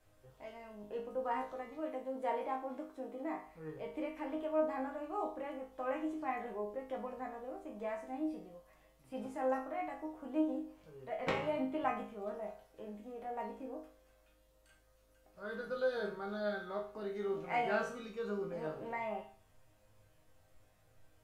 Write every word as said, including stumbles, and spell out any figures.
एपटू बाहर करा जिवो एटा जो जालीटा आपण देखुचंती ना एथिरे खाली केवल धान रहइबो ऊपर तळे किछि पानी रहइबो ऊपर केवल धान रहइबो से गैस रे ही सिजिवो सिजी सरला परे एटा को खुली ही एटा एंती लागिथिबो ना एंती एटा लागिथिबो एटा तले माने लॉक करके रहउ गैस भी लीकेज हो नै नै